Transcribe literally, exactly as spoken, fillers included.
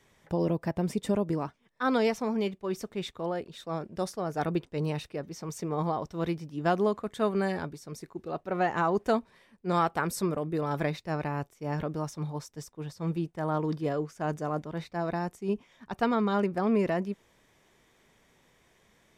pol roka. Tam si čo robila? Áno, ja som hneď po vysokej škole išla doslova zarobiť peniažky, aby som si mohla otvoriť divadlo kočovné, aby som si kúpila prvé auto. No a tam som robila v reštauráciách, robila som hostesku, že som vítala ľudí a usádzala do reštaurácií. A tam ma mali veľmi radi.